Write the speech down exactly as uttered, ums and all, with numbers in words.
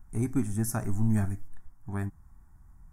Et il peut utiliser ça et vous nuire avec. Vous voyez.